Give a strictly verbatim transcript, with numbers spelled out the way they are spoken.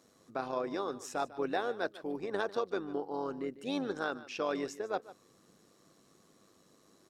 بهایان سب و لعن و توهین حتی به معاندین هم شایسته و